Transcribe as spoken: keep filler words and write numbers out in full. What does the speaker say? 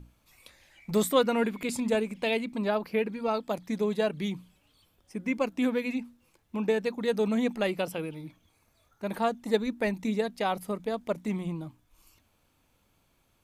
दोस्तों इहदा नोटिफिकेशन जारी किया गया जी पंजाब खेड विभाग भर्ती दो हज़ार भी सीधी भर्ती होगी जी। मुंडे ते कुड़ियां दोनों ही अपलाई कर सकते हैं जी। तनख्वाह दी जाएगी पैंती हज़ार चार सौ रुपया प्रति महीना।